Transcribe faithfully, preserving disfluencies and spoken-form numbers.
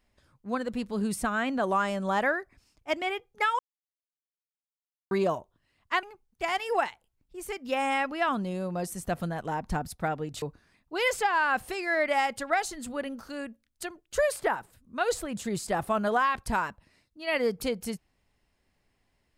One of the people who signed the Lyon letter admitted, no, real. And anyway, he said, yeah, we all knew most of the stuff on that laptop's probably true. We just uh, figured that the Russians would include some true stuff, mostly true stuff on the laptop, you know, to, to, to